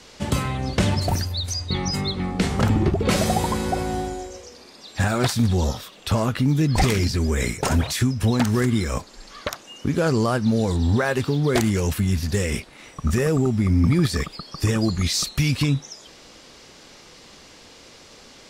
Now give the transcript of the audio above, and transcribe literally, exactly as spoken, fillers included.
Harrison Wolf, talking the days away on Two Point Radio. We got a lot more radical radio for you today. There will be music. There will be speaking.